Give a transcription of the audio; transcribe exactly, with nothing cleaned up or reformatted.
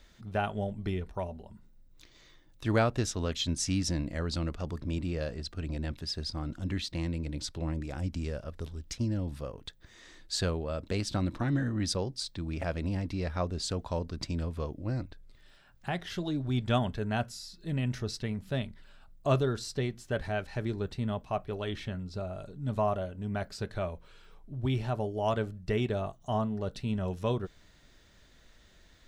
that won't be a problem. Throughout this election season, Arizona Public Media is putting an emphasis on understanding and exploring the idea of the Latino vote. So uh, based on the primary results, do we have any idea how the so-called Latino vote went? Actually, we don't, and that's an interesting thing. Other states that have heavy Latino populations, uh, Nevada, New Mexico, we have a lot of data on Latino voters.